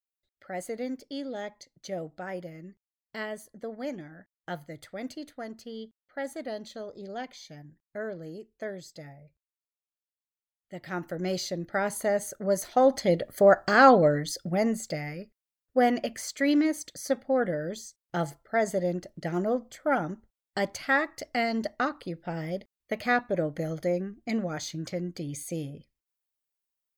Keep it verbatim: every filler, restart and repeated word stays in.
President-elect Joe Biden as the winner of the twenty twenty presidential election early Thursday. The confirmation process was halted for hours Wednesday when extremist supporters of President Donald Trump attacked and occupied the Capitol building in Washington, D C